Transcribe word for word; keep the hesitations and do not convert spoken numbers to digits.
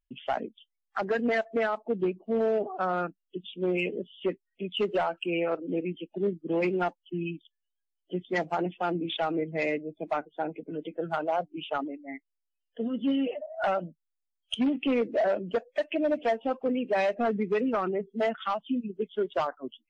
Five. अगर मैं अपने आप को देखूं पिछले इससे पीछे जाके, और मेरी जितनी ग्रोइंग अप थी जिसमें अफगानिस्तान भी शामिल है, जिसमें पाकिस्तान के पॉलिटिकल हालात भी शामिल हैं, तो मुझे क्योंकि जब तक कि मैंने फैसला को नहीं गाया था, बी वेरी ऑनेस्ट, मैं खासी म्यूजिक से स्टार्ट हो चुकी